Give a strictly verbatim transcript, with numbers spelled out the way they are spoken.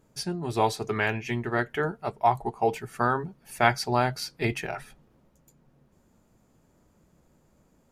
Madison was also the managing director of aquaculture firm Faxalax H F